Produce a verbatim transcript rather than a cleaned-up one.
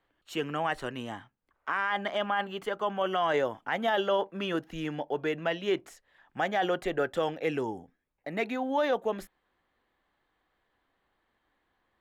Chieng' nowacho niya, "An ema an gi teko moloyo, anyalo miyo thim obed maliet manyalo tedo tong' e lowo." Ne giwuoyo kuom